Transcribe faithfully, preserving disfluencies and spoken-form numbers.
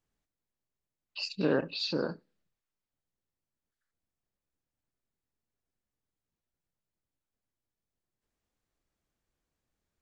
是是，